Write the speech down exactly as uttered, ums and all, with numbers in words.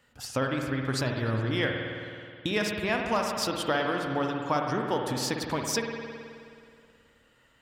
thirty-three percent year over year. E S P N Plus subscribers more than quadrupled to six point six